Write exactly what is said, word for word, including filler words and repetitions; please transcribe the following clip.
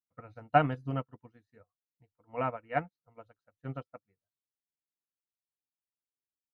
presentar més d'una proposició, ni formular variants amb les excepcions establides.